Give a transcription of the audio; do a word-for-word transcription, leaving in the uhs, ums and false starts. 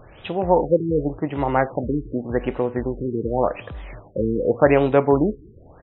Deixa eu vou ver um exemplo de uma marca bem simples aqui para vocês entenderem a lógica. Eu faria um double list